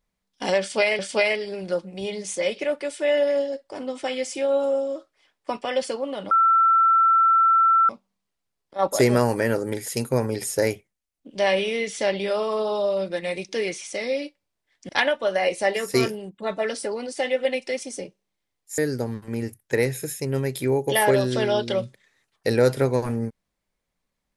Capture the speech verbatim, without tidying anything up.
A ver, fue, fue el dos mil seis, creo que fue cuando falleció Juan Pablo segundo, ¿no? No me Sí, más acuerdo. o menos, dos mil cinco, dos mil seis. De ahí salió Benedicto dieciséis. Ah, no, pues de ahí salió Sí, con Juan Pablo segundo, salió Benedicto dieciséis. el dos mil trece, si no me equivoco, fue Claro, fue el otro. el, el otro con